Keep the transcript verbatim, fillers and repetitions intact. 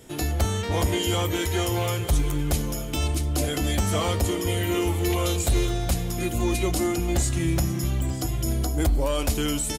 Mommy, I beg you one thing. Let me talk to me love one thing before you burn my skin. Me want to